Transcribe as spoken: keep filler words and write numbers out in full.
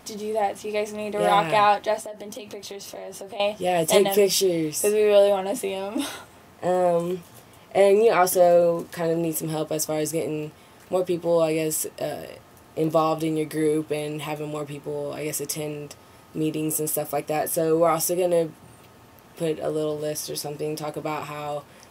to do that, so you guys need to yeah. rock out, dress up, and take pictures for us, okay? Yeah, take and, pictures. Because we really want to see them. Um, and you also kind of need some help as far as getting more people, I guess, uh, involved in your group and having more people, I guess, attend meetings and stuff like that. So we're also going to put a little list or something, talk about how